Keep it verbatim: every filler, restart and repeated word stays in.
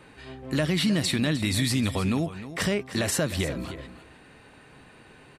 La Régie nationale des usines Renault crée la SAVIEM.